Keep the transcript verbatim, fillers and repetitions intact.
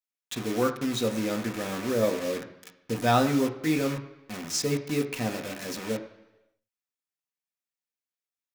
to the workings of the Underground Railroad, the value of freedom, and the safety of Canada as a